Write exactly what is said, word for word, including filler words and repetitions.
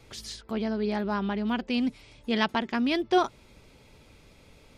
Collado Villalba, Mario Martín, y el aparcamiento